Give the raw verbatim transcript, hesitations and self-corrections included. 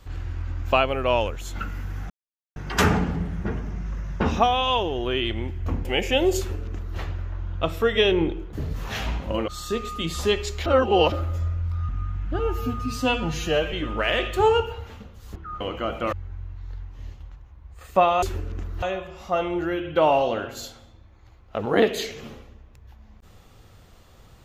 five hundred dollars. Holy commissions? A friggin' oh no, sixty-six turbo. Not a fifty-seven Chevy ragtop? Oh, it got dark. Five hundred dollars. I'm rich.